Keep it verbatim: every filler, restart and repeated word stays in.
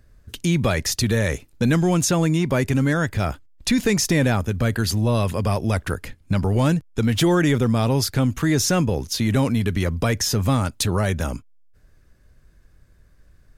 E-bikes today, the number one selling e-bike in America. Two things stand out that bikers love about Lectric. Number one, the majority of their models come pre-assembled, so you don't need to be a bike savant to ride them.